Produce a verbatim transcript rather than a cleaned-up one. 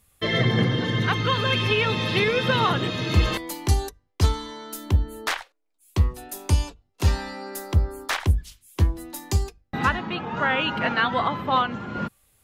I've got like heel shoes on. Had a big break and now we're off on